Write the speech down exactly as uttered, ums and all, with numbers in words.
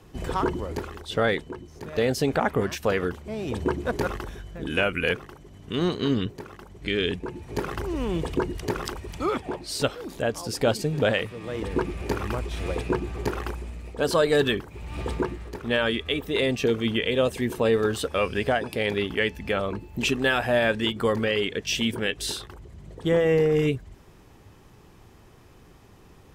Cockroaches. That's right. Dancing cockroach flavored. Hey. Lovely. Mm-mm. Good. Mm. So, that's disgusting, but hey. Later. Much later. That's all you gotta do. Now, you ate the anchovy, you ate all three flavors of the cotton candy, you ate the gum. You should now have the gourmet achievements. Yay!